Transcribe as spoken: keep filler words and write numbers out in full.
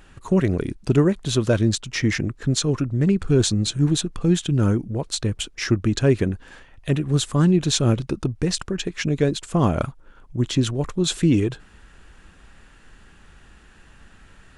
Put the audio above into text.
Accordingly, the directors of that institution consulted many persons who were supposed to know what steps should be taken, and it was finally decided that the best protection against fire, which is what was feared,